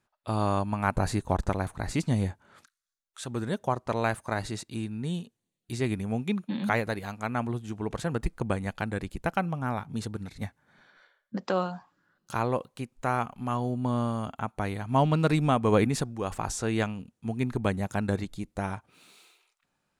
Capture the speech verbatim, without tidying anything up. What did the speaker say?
uh, mengatasi quarter life crisis-nya ya. Sebenarnya quarter life crisis ini isinya gini, mungkin hmm. kayak tadi angka enam puluh sampai tujuh puluh persen berarti kebanyakan dari kita kan mengalami sebenarnya. Betul. Kalau kita mau me, apa ya, mau menerima bahwa ini sebuah fase yang mungkin kebanyakan dari kita